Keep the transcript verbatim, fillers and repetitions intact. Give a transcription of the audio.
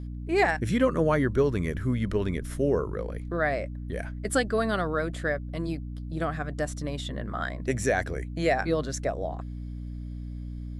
Yeah. If you don't know why you're building it, who are you building it for, really? Right. Yeah. It's like going on a road trip and you, you don't have a destination in mind. Exactly. Yeah. You'll just get lost.